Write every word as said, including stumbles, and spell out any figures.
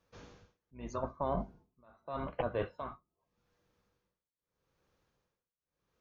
Mes enfants, ma femme avaient faim.